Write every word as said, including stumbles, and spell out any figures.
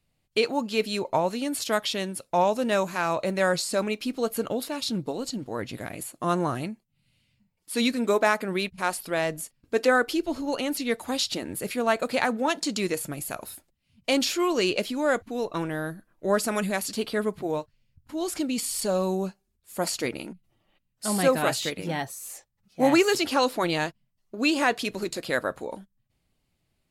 It will give you all the instructions, all the know-how, and there are so many people. It's an old-fashioned bulletin board, you guys, online. So you can go back and read past threads, but there are people who will answer your questions if you're like, okay, I want to do this myself. And truly, if you are a pool owner or someone who has to take care of a pool, pools can be so frustrating. Oh my so gosh, frustrating. Yes. yes. When we lived in California, we had people who took care of our pool.